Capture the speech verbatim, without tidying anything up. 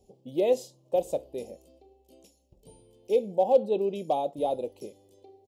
Yes कर सकते हैं। एक बहुत जरूरी बात याद रखें,